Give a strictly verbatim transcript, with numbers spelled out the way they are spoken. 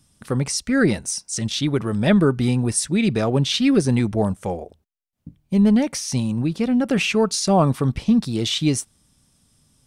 from experience, since she would remember being with Sweetie Belle when she was a newborn foal. In the next scene, we get another short song from Pinkie as she is